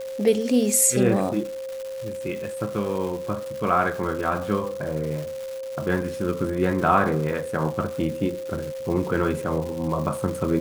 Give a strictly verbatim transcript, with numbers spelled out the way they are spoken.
Eh Bellissimo. sì, eh sì, è stato particolare come viaggio, e abbiamo deciso così di andare e siamo partiti, perché comunque noi siamo abbastanza